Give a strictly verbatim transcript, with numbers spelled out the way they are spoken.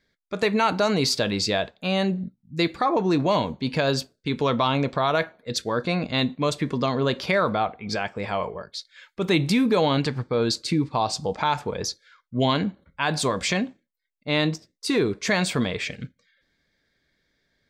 But they've not done these studies yet, and they probably won't because people are buying the product, it's working, and most people don't really care about exactly how it works. But they do go on to propose two possible pathways. One, adsorption, and two, transformation.